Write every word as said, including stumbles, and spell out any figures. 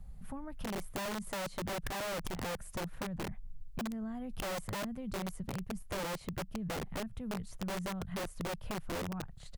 former case, the inside should be prior to back still further. In the latter case, another dose of apis theta should be given, after which the result has to be carefully watched.